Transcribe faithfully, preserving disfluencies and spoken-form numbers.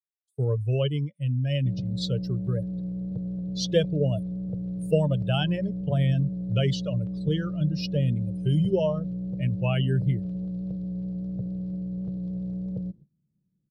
for avoiding and managing such regret. Step one, form a dynamic plan based on a clear understanding of who you are and why you're here.